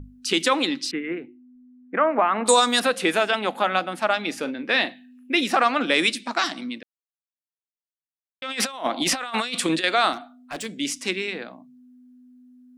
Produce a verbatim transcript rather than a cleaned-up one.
재정일치, 이런 왕도하면서 제사장 역할을 하던 사람이 있었는데, 근데 이 사람은 레위 지파가 아닙니다. 성경에서 이 사람의 존재가 아주 미스테리예요.